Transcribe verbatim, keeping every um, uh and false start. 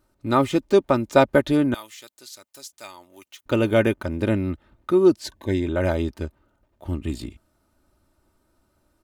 نوَ شیتھ تہٕ پنژاہ پیٹھٕ نوَ شیتھ تہٕ ستَس تام وُچھ قلعہ گڑھ کُنندرن کۭژ کٔیہِ لڑایہِ تہٕ خونریزی۔